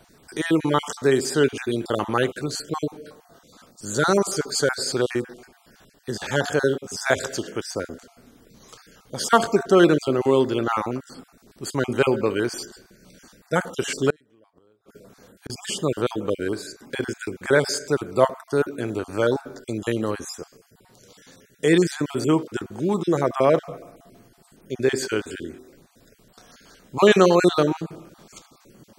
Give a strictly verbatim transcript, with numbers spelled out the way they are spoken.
Ele macht the surgery into a microscope. Zijn success rate is heger zestig percent. Als acht de teuren van de world renowned, dat is mijn welbewust, dokter Schlegel is niet nur welbewust, er is de grootste dokter in de wereld in de neueste. Er is in bezoek de goede hadar in deze surgery. Mooi in oorlog,